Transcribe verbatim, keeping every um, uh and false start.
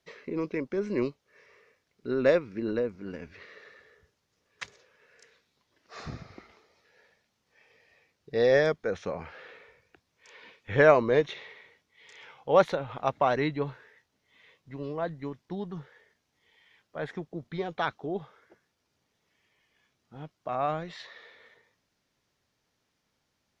e não tem peso nenhum. Leve, leve, leve. É, pessoal. Realmente. Olha a parede, ó. De um lado e de outro, tudo. Parece que o cupim atacou. Rapaz.